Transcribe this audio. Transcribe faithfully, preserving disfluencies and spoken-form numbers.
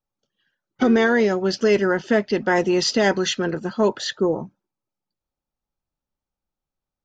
Pomaria was later affected by the establishment of the Hope School.